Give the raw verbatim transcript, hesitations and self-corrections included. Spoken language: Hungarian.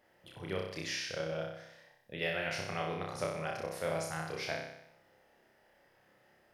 hogy ott is ugye nagyon sokan aggódnak az akkumulátorok felhasználhatóság